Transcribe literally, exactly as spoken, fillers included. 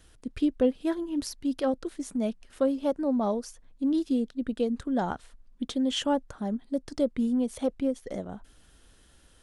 The people, hearing him speak out of his neck, for he had no mouth, immediately began to laugh, which in a short time led to their being as happy as ever.